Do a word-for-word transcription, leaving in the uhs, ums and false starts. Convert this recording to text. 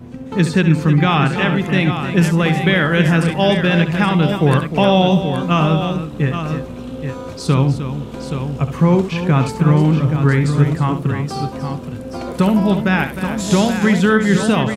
is hidden from God. Everything is laid bare. It has all been accounted for, all of it. So, approach God's throne of grace with confidence. Don't hold back. Don't reserve yourself.